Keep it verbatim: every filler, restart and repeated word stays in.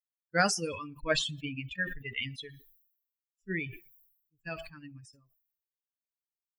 Graslow, on the question being interpreted, answered, Three, without counting myself.